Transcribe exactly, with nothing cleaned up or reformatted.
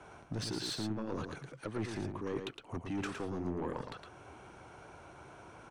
This is symbolic of everything great or beautiful in the world.